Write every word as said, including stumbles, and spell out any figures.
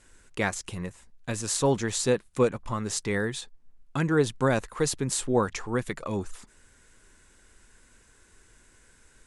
gasped Kenneth, as the soldier set foot upon the stairs. Under his breath, Crispin swore a terrific oath.